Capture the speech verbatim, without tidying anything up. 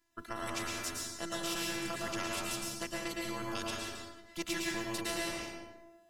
Regardless, and they'll show you cover jobs that can make your budget. Get your food today.